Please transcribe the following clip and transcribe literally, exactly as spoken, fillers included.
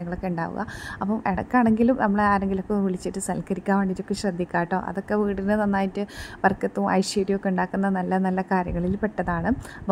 കാര്യങ്ങളൊക്കെ ഉണ്ടാവുക. അപ്പം ഇടയ്ക്കാണെങ്കിലും നമ്മൾ ആരെങ്കിലുമൊക്കെ വിളിച്ചിട്ട് സൽക്കരിക്കാൻ വേണ്ടിയിട്ടൊക്കെ ശ്രദ്ധിക്കുക കേട്ടോ. അതൊക്കെ വീടിന് നന്നായിട്ട് ബർക്കത്തും ഐശ്വര്യമൊക്കെ ഉണ്ടാക്കുന്ന നല്ല നല്ല കാര്യങ്ങളിൽ പെട്ടതാണ്.